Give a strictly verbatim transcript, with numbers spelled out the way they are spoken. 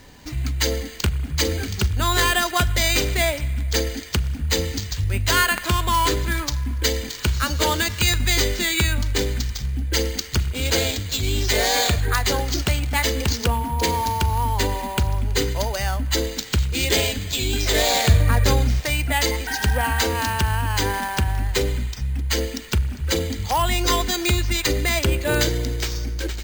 No matter what they say, we gotta come on through. I'm gonna give it to you. It ain't easy. I don't say that it's wrong. Oh well, it ain't easy. I don't say that it's right. Calling all the music makers.